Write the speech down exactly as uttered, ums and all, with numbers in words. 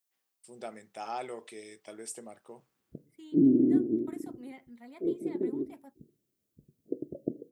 fundamental o que tal vez te marcó? Sí, no, por eso, mira, en realidad te hice la pregunta y después